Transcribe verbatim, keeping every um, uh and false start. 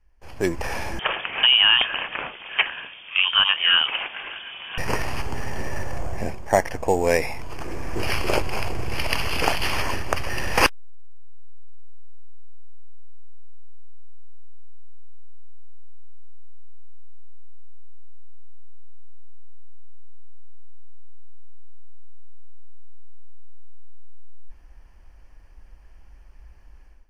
Boot. In a practical way.